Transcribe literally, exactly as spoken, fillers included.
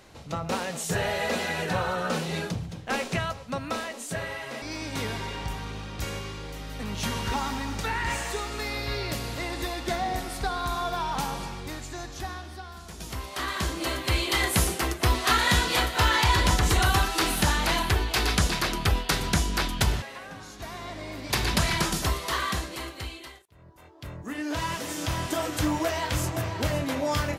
My mind set on you. I got my mind set. And you coming back to me is against all odds. It's the chance of. I'm your Venus. I'm your fire. Your desire. I'm standing here. Well, I'm your Venus. Relax. Don't you rest when you want it.